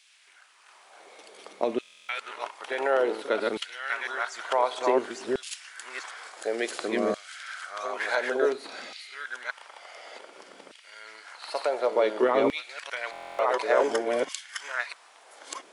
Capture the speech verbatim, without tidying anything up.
I'll do dinner. It's got them frosting. Gonna make some uh, hamburgers. Sometimes I buy ground meat.